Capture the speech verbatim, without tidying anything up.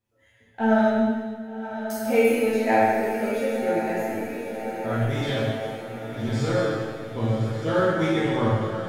Um, Casey, what you got for me? Coach says you're the best teacher. All right, B J, you deserve it for the third week in a row.